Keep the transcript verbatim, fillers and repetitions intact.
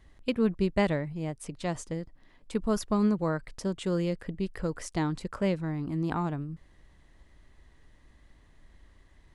It would be better, he had suggested, to postpone the work till Julia could be coaxed down to Clavering in the autumn.